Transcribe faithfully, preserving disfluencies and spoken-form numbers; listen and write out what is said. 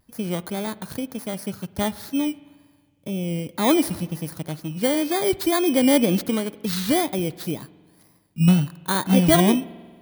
שזו הכללה הכי קשה שחטפנו, אה, העונש הכי קשה שחטפנו, זה, זה היציאה מגן עדן, זאת אומרת, זה היציאה. מה? הירון?